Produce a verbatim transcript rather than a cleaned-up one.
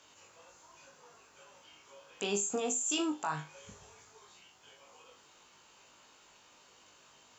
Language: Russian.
песня симпа